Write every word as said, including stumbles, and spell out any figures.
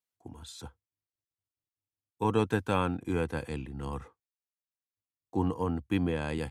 nukkumassa. Odotetaan yötä, Elinor. Kun on pimeää ja